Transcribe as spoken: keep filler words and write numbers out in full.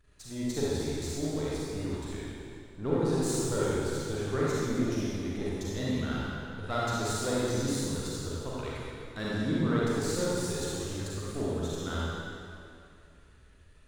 The utility is always appealed to, nor is it supposed that a great eulogy can be given to any man without to display his usefulness to the public and enumerate the services which he has performed to man.